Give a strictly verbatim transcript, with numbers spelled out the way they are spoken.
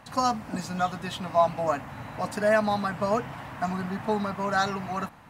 Club, and this is another edition of On Board. Well, today I'm on my boat and we're going to be pulling my boat out of the water.